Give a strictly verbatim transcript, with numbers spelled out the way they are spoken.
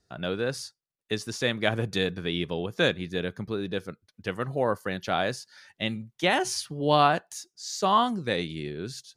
know this, is the same guy that did The Evil Within. He did a completely different different horror franchise. And guess what song they used